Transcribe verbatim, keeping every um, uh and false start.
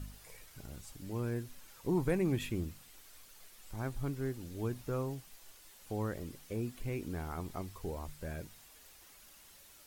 Uh, some wood. Ooh, vending machine. five hundred wood though for an A K. Nah, I'm I'm cool off that.